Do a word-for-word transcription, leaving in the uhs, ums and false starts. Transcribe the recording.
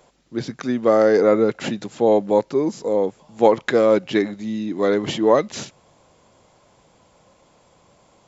Basically buy another three to four bottles of vodka, Jack D, whatever she wants.